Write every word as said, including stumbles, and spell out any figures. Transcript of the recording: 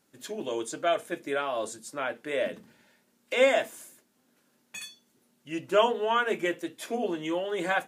the tool, though. It's about fifty dollars. It's not bad. If you don't want to get the tool and you only have